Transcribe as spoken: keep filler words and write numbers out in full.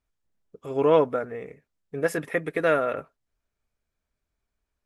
غراب يعني، الناس اللي بتحب كده.